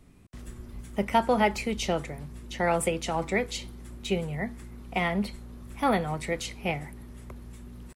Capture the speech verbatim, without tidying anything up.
The couple had two children, Charles H. Aldrich, Junior and Helen Aldrich Hare.